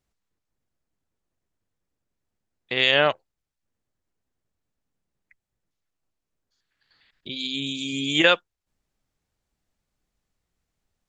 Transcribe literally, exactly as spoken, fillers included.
Yeah. Yep.